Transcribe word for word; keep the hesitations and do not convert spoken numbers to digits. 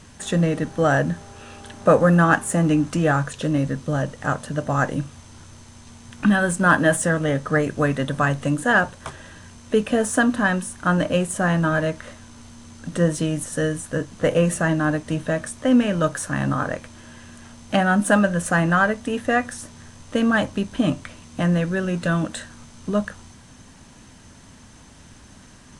oxygenated blood, but we're not sending deoxygenated blood out to the body. Now, this is not necessarily a great way to divide things up, because sometimes on the acyanotic diseases, the, the acyanotic defects, they may look cyanotic. And on some of the cyanotic defects, they might be pink, and they really don't look